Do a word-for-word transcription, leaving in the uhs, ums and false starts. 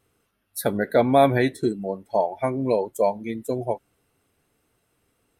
尋日咁啱喺屯門塘亨路撞見中學